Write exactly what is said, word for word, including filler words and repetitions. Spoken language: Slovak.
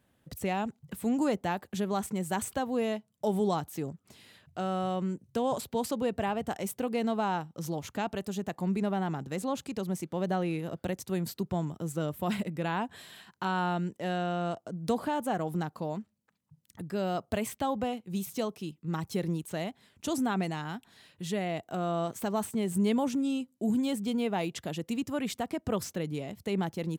funguje tak, že vlastne zastavuje ovuláciu. Um, to spôsobuje práve tá estrogénová zložka, pretože tá kombinovaná má dve zložky, to sme si povedali pred tvojim vstupom z foie gras a uh, dochádza rovnako k prestavbe výstelky maternice, čo znamená, že uh, sa vlastne znemožní uhniezdenie vajíčka, že ty vytvoríš také prostredie v tej maternici,